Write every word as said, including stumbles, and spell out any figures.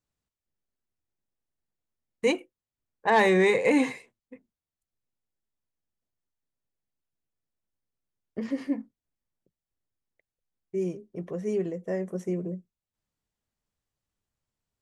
¿Sí? Ay, ve. Sí, imposible, está imposible.